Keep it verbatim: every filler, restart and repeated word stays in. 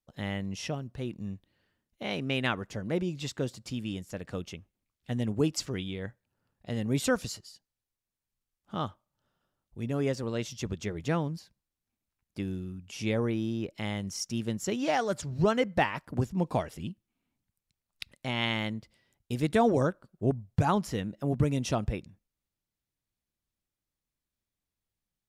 and Sean Payton, eh, he may not return. Maybe he just goes to T V instead of coaching and then waits for a year and then resurfaces. Huh. We know he has a relationship with Jerry Jones. Do Jerry and Steven say, yeah, let's run it back with McCarthy, and if it don't work, we'll bounce him and we'll bring in Sean Payton?